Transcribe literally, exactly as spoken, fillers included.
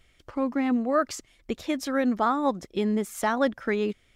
program works. The kids are involved in this salad creation